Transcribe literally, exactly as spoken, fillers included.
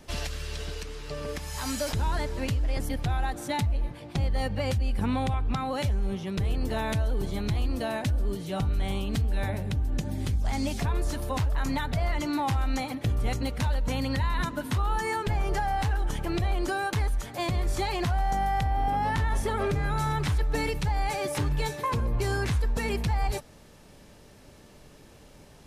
I'm the call at three, but I guess you thought I'd say, hey there baby, come and walk my way. Who's your main girl, who's your main girl, who's your main girl? When it comes to four, I'm not there anymore. I'm in Technicolor painting live before your main girl, your main girl, this insane world. So now I'm just a pretty face, who can help you, just a pretty face.